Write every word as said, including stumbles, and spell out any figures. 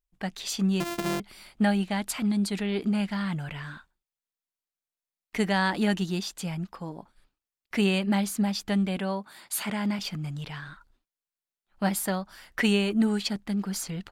박히신 예수를 너희가 찾는 줄을 내가 아노라. 그가 여기 계시지 않고 그의 말씀하시던 대로 살아나셨느니라. 와서 그의 누우셨던 곳을